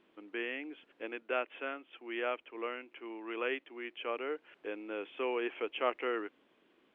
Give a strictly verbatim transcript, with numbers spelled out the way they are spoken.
human beings, and in that sense, we have to learn to relate to each other. And uh, so if a charter